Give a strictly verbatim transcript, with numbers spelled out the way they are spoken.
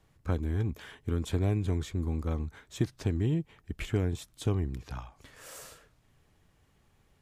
하는 이런 재난정신건강 시스템이 필요한 시점입니다.